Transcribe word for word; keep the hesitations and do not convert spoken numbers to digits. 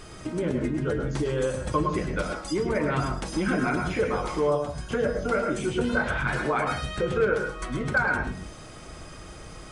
面临着一些风险的，因为呢，你很难确保说，虽然虽然你是生在海外，可是一旦